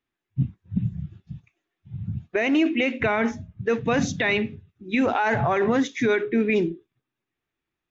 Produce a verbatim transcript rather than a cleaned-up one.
When you play cards the first time, you are almost sure to win.